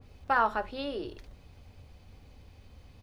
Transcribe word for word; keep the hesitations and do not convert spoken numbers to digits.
เปล่าค่ะพี่